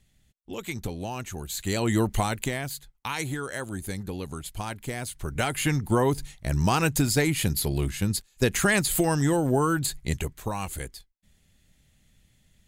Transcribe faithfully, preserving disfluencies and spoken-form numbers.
Looking to launch or scale your podcast? I Hear Everything delivers podcast production, growth, and monetization solutions that transform your words into profit.